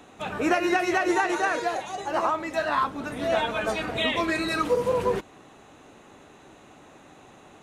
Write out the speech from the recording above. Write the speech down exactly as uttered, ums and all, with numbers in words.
इधर इधर इधर इधर इधर अरे हम इधर है, आप उधर क्यों जा रहे हो? रुको मेरे लिए, रुको रुको रुको।